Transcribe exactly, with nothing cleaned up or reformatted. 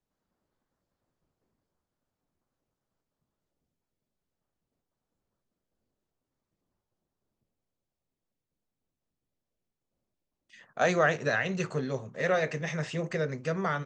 ايوه، عي- ده عندي كلهم. ايه رايك ان احنا في يوم كده نتجمع